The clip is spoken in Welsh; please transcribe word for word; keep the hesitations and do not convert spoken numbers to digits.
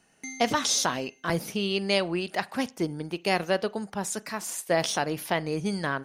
Efallai aeth hi i newid ac wedyn mynd i gerdded o gwmpas y castell ar ei phen ei hunan.